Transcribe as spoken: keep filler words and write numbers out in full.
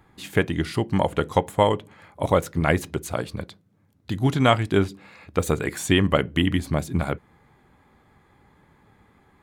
fettige Schuppen auf der Kopfhaut, auch als Gneis bezeichnet. Die gute Nachricht ist, dass das Ekzem bei Babys meist innerhalb